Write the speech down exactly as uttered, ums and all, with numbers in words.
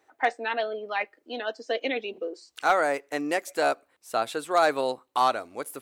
personality, like, you know, just an energy boost. All right. And next up, Sasha's rival, Autumn. What's the